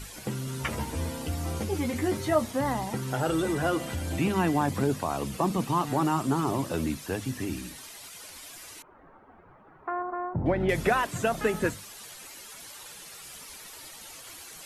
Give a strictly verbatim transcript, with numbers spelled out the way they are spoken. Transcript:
You did a good job there. I had a little help. D I Y Profile bumper part one out now, only thirty p. When you got something to...